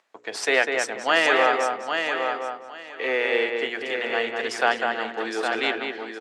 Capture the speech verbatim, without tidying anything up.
lo que sea, que se mueva, se mueva, eh, que ellos tienen ahí tres años y no han podido salir.